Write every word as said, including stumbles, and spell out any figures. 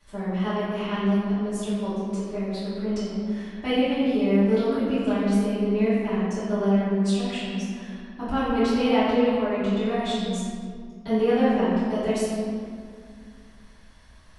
for having the handling that Mister Fulton's affairs were printed, but even here little could be learned save the mere facts of the letter of instructions, upon which they had acted according to directions, and the other fact that their